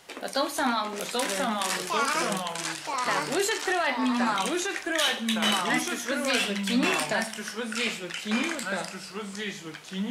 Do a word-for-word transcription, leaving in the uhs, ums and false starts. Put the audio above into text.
Потом сама будешь. Потом сама будешь. Потом сама будешь. Так, будешь открывать мини-маму? Будешь открывать мини-маму? Настюш, вот здесь вот тяни. Настюш, вот здесь вот тяни. Настюш, вот здесь вот тяни.